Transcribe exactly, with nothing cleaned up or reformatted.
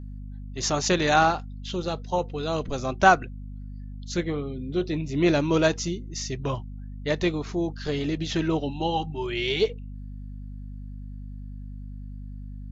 essentiel ya chose à propre za représentable ce que nous t'endimé la molati c'est bon ya te que faut créer les biso loro morboé